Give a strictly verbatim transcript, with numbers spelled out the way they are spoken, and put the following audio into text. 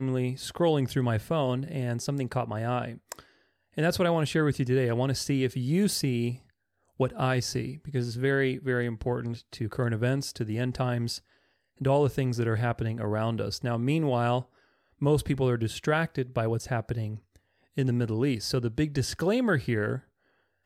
scrolling through my phone and something caught my eye. And that's what I want to share with you today. I want to see if you see what I see, because it's very, very important to current events, to the end times, and all the things that are happening around us. Now, meanwhile, most people are distracted by what's happening in the Middle East. So the big disclaimer here